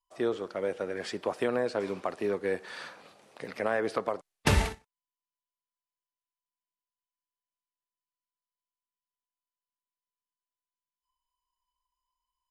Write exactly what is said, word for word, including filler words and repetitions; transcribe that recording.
Otra vez de las situaciones, ha habido un partido que, que el que no haya visto el partido.